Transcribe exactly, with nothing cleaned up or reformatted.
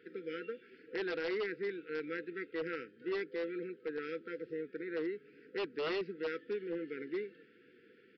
ਤੋਂ ਬਾਅਦ ਇਹ ਲੜਾਈ ਅਸੀਂ ਮੈਂ ਜਿਵੇਂ ਕਿਹਾ ਵੀ ਇਹ ਕੇਵਲ ਹੁਣ ਪੰਜਾਬ ਤੱਕ ਸੀਮਿਤ ਨਹੀਂ ਰਹੀ, ਇਹ ਦੇਸ਼ ਵਿਆਪੀ ਮੁਹਿੰਮ ਬਣ ਗਈ।